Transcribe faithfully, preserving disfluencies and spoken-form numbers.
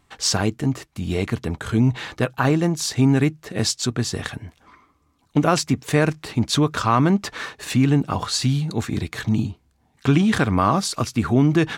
seitend die Jäger dem Küng, der eilends hinritt, es zu besächen. Und als die Pferd hinzukamend, fielen auch sie auf ihre Knie. Gleichermaß als die Hunde